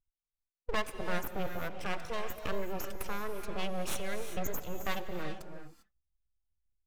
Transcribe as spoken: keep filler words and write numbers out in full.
That's the Boss Report podcast. I'm your host, Tom, and today we're sharing business inside the night.